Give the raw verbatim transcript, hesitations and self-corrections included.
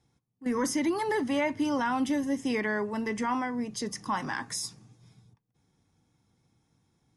We were sitting in the V I P lounge of the theater when the drama reached its climax.